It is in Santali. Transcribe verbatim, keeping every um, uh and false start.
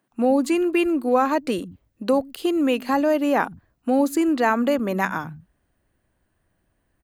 ᱢᱚᱣᱡᱤᱢᱵᱤᱱ ᱜᱩᱣᱟᱦᱟᱴᱤ ᱫᱚᱠᱠᱷᱤᱱ ᱢᱮᱜᱷᱟᱞᱚᱭ ᱨᱮᱭᱟᱜ ᱢᱚᱣᱥᱤᱱᱨᱟᱢ ᱨᱮ ᱢᱮᱱᱟᱜᱼᱟ ᱾